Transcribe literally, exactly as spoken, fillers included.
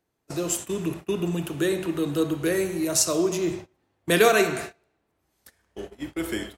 Deus, tudo, tudo muito bem, tudo andando bem e a saúde melhor ainda. Bom, e prefeito,